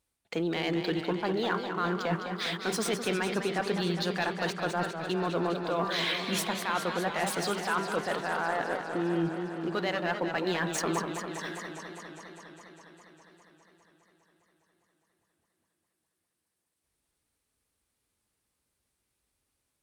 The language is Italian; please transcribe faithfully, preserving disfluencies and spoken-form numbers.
Tenimento, di compagnia anche. Non so se ti è mai capitato di giocare a qualcosa in modo molto distaccato con la testa, soltanto per eh, mh, godere della compagnia, insomma.